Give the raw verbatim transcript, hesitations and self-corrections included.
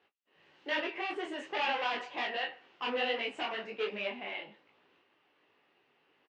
Now, because this is quite a large cabinet, I'm going to need someone to give me a hand.